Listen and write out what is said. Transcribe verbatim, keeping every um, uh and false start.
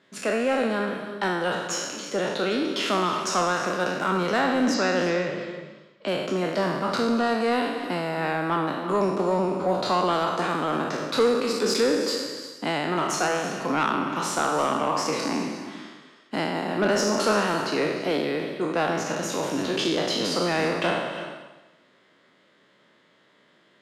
Ska regeringen ändrat lite retorik från att ha verkat väldigt angelägen, så är det nu ett mer dämpat tonläge. Man gång på gång påtalar att det handlar om ett turkiskt beslut, men att Sverige inte kommer att anpassa vår lagstiftning. Men det som också har hänt ju är ju jordbävningskatastrofen i Turkiet, som jag har gjort där.